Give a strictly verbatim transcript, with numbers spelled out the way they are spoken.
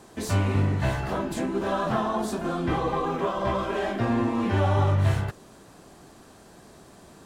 Come to the house of the Lord.